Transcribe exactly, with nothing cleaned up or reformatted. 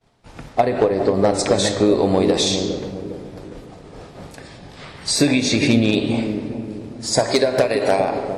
あれこれと懐かしく思い出し、過ぎし日に先立たれた